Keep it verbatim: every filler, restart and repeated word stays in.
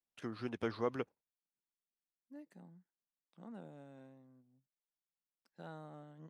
que le jeu n'est pas jouable. D'accord. On a, heu, un